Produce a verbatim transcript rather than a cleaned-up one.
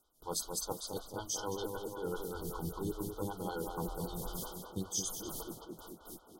was was subsequently completely from American